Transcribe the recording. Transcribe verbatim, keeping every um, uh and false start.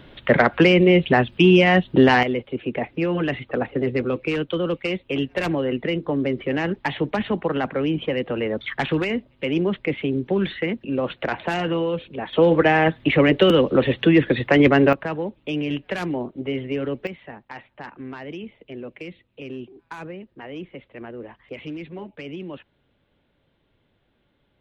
terraplenes, las vías, la electrificación, las instalaciones de bloqueo, todo lo que es el tramo del tren convencional a su paso por la provincia de Toledo. A su vez, pedimos que se impulse los trazados, las obras y sobre todo los estudios que se están llevando a cabo en el tramo desde Oropesa hasta Madrid, en lo que es el AVE Madrid-Extremadura. Y asimismo pedimos